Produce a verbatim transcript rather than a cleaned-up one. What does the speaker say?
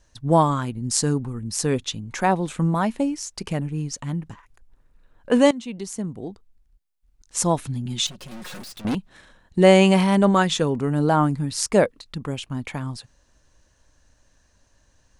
wide and sober and searching, travelled from my face to Kennedy's and back. Then she dissembled, softening as she came close to me, laying a hand on my shoulder and allowing her skirt to brush my trouser.